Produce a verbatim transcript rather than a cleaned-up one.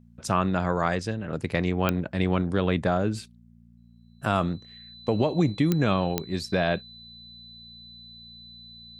on the horizon. I don't think anyone anyone really does. Um, but what we do know is that